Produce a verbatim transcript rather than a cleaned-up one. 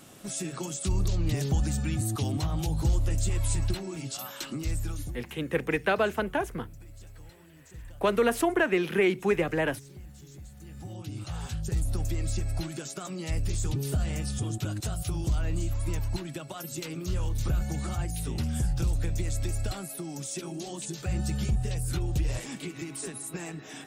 El que interpretaba al fantasma. Cuando la sombra del rey puede hablar a su...